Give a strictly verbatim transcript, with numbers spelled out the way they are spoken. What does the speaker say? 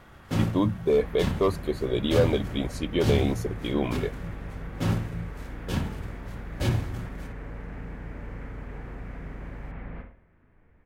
multitud de efectos que se derivan del principio de incertidumbre.